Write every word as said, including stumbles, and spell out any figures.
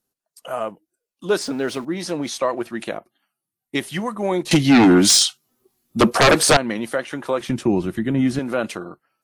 uh, listen, there's a reason we start with recap. If you are going to use the product design manufacturing collection tools, if you're going to use Inventor